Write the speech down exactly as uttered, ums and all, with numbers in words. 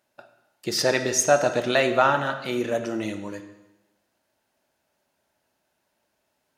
che sarebbe stata per lei vana e irragionevole.